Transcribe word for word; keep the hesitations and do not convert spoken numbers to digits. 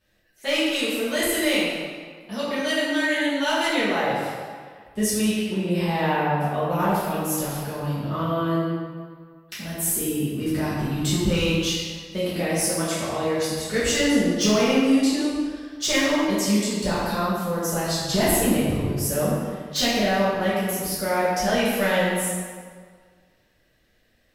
Thank you for listening. I hope you're living, learning, and loving your life. This week we have a lot of fun stuff going on. Let's see, we've got the YouTube page. Thank you guys so much for all your subscriptions and joining the YouTube channel. It's youtube.com forward slash Jessie Mapeluso. Check it out, like and subscribe, tell your friends.